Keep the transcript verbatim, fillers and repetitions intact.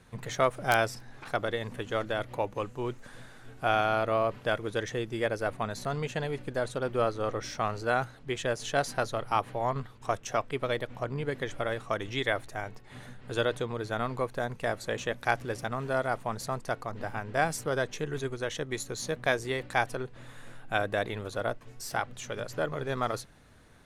انکشاف از خبر انفجار در کابل بود را در گزارش دیگر از افغانستان میشنوید که در سال دو هزار و شانزده بیش از شصت هزار افغان قاچاقی و غیر قانونی به کشورهای خارجی رفتند. وزارت امور زنان گفتند که افزایش قتل زنان در افغانستان تکان دهنده است و در چهل روز گذشته بیست و سه قضیه قتل در این وزارت ثبت شده است. در مورد مراسم